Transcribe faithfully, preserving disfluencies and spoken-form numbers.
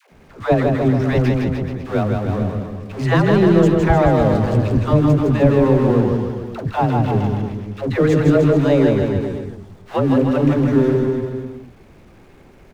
Examining those parallels as we come to a better world, but there is another layer. One that one